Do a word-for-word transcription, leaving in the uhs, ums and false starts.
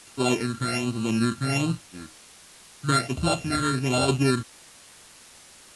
right in terms of the new town. But the tough matters that I did